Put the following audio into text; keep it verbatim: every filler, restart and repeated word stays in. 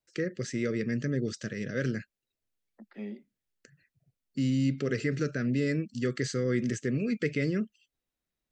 que, pues sí, obviamente me gustaría ir a verla. Ok. Y, por ejemplo, también yo que soy desde muy pequeño,